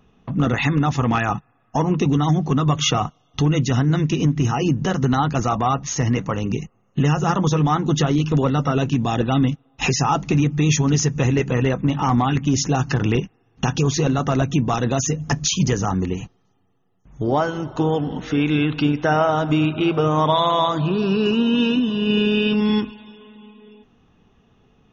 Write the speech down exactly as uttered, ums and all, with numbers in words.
अपना रहम न फरमाया और उनके गुनाहों को न बख्शा तो उन्हें जहन्नम के इंतहाई दर्दनाक अजाबात सहने पड़ेंगे। लिहाजा हर मुसलमान को चाहिए कि वो अल्लाह ताला की बारगाह में हिसाब के लिए पेश होने से पहले पहले अपने आमाल की इस्लाह कर ले ताकि उसे अल्लाह ताला की बारगाह से अच्छी जज़ा मिले। वज़कुर फिल किताबि इब्राहीम,